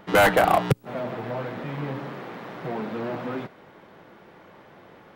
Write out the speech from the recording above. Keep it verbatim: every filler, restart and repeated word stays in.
Back out.